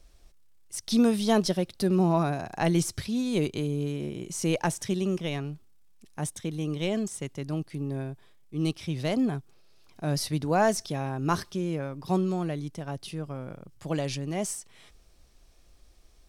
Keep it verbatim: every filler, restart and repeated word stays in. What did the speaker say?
ce qui me vient directement à l'esprit, et c'est Astrid Lindgren. Astrid Lindgren, c'était donc une, une écrivaine euh, suédoise qui a marqué euh, grandement la littérature euh, pour la jeunesse.